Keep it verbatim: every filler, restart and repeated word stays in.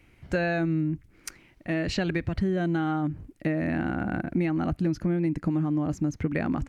eh, Källbypartierna eh, menar att Lunds kommun inte kommer ha några som helst problem att